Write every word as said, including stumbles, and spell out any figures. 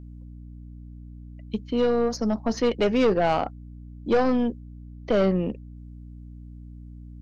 一応その星レビューがよんてん